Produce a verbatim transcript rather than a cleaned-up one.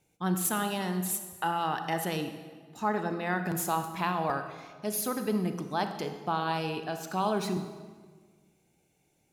on science uh, as a part of American soft power has sort of been neglected by uh, scholars who